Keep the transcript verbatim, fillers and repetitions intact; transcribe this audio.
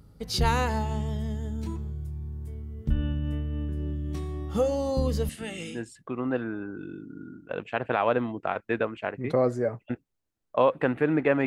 A child who's afraid. ناس يكونون ال... أنا مش عارف العوالم متعددة ومش عارف ايه. متوازية. اه كان فيلم جامد